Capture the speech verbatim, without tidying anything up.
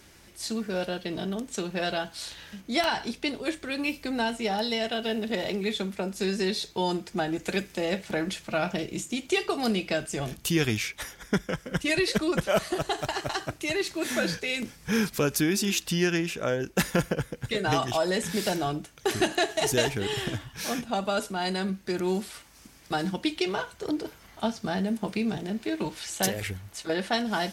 Zuhörerinnen und Zuhörer. Ja, ich bin ursprünglich Gymnasiallehrerin für Englisch und Französisch und meine dritte Fremdsprache ist die Tierkommunikation. Tierisch. Tierisch gut. Tierisch gut verstehen. Französisch, tierisch. Genau, Englisch. Alles miteinander. Sehr schön. Und habe aus meinem Beruf mein Hobby gemacht und aus meinem Hobby meinen Beruf. Seit zwölfeinhalb